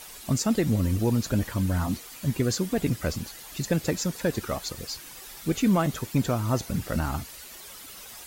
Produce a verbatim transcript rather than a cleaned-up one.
On Sunday morning, a woman's going to come round and give us a wedding present. She's going to take some photographs of us. Would you mind talking to her husband for an hour?